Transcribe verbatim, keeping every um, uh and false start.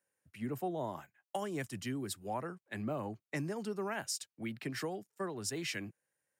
Beautiful lawn. All you have to do is water and mow, and they'll do the rest. Weed control, fertilization,